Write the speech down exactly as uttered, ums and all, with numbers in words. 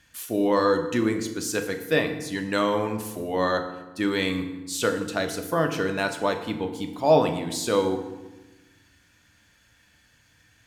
for doing specific things. You're known for doing certain types of furniture, and that's why people keep calling you. So